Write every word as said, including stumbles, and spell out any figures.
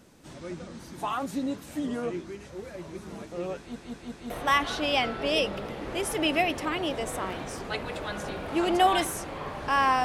Wahnsinnig viel. Flashy and big. They used to be very tiny, the signs. Like which ones do you? You would notice. Uh,